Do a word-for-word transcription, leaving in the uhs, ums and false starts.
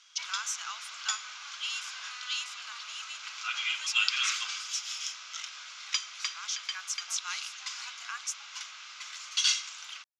Straße auf und ab, riefen und riefen nach Levi. Ich war schon ganz verzweifelt und hatte Angst.